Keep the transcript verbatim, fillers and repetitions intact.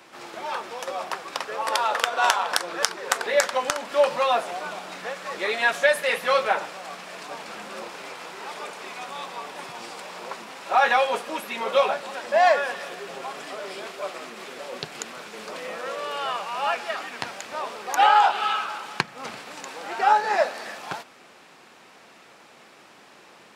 Teško Vuk to prolazi. Jer im je šesnaest odbrana. Ajde, ovo spustimo dole.